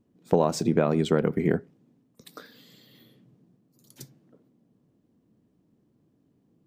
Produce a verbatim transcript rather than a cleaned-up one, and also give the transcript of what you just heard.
velocity values right over here.